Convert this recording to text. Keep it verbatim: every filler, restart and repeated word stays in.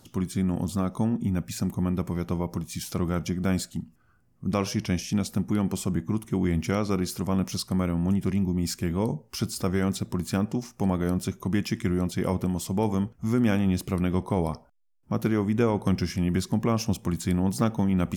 z policyjną odznaką i napisem Komenda Powiatowa Policji w Starogardzie Gdańskim. W dalszej części następują po sobie krótkie ujęcia zarejestrowane przez kamerę monitoringu miejskiego, przedstawiające policjantów pomagających kobiecie kierującej autem osobowym w wymianie niesprawnego koła. Materiał wideo kończy się niebieską planszą z policyjną odznaką i napisem